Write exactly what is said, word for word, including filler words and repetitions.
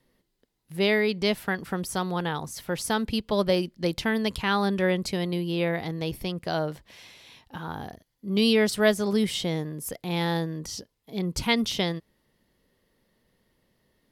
very different from someone else. For some people, they, they turn the calendar into a new year and they think of uh, New Year's resolutions and intention.